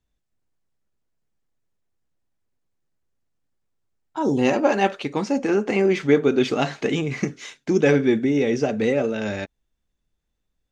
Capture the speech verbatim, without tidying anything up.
Ah, leva, né? Porque com certeza tem os bêbados lá, tem. Tu deve beber, a Isabela.